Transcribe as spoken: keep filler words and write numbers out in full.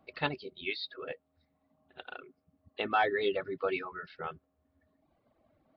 they kind of get used to it. Um, they migrated everybody over from